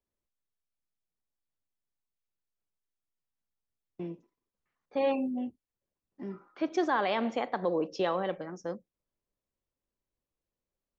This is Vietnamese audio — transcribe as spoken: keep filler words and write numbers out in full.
Ừ. Thế ừ. Thế trước giờ là em sẽ tập vào buổi chiều hay là buổi sáng sớm?